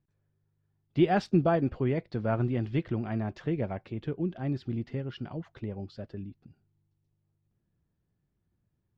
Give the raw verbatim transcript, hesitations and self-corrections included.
Die ersten beiden Projekte waren die Entwicklung einer Trägerrakete und eines militärischen Aufklärungssatelliten.